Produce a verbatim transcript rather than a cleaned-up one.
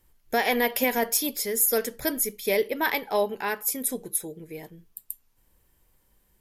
Bei einer Keratitis sollte prinzipiell immer ein Augenarzt hinzugezogen werden.